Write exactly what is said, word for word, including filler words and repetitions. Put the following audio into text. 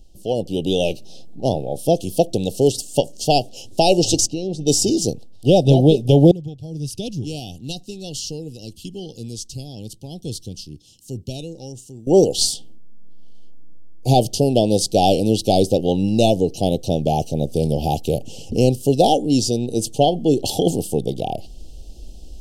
form, people will be like, oh, well, fuck, he fucked them the first f- five, five or six games of the season. Yeah, the wi- the winnable part of the schedule. Yeah, nothing else short of that. Like, people in this town, it's Broncos country, for better or for worse, have turned on this guy, and there's guys that will never kind of come back on Nathaniel Hackett. And for that reason, it's probably over for the guy.